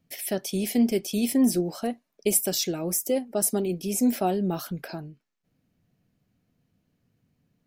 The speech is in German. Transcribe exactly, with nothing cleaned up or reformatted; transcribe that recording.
Vertiefende Tiefensuche ist das Schlauste, was man in diesem Fall machen kann.